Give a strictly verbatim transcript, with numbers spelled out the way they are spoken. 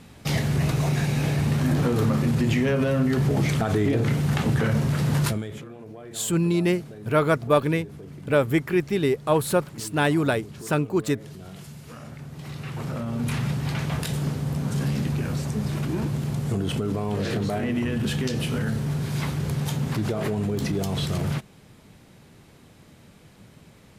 Did you have that on your portion? I did. Okay. सुन्निने, रगत बग्ने र विकृतिले औसत स्नायुलाई सङ्कुचित Just move on and come back. Andy had the sketch there. You got one with you also.